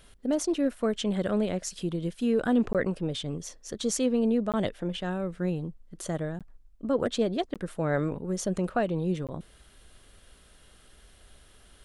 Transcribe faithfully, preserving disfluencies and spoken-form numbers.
The Messenger of Fortune had only executed a few unimportant commissions, such as saving a new bonnet from a shower of rain, et cetera, but what she had yet to perform was something quite unusual.